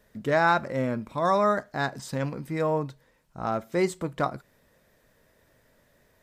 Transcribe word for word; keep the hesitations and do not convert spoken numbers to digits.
Gab and Parler at Sam Whitfield. Uh, Facebook dot com.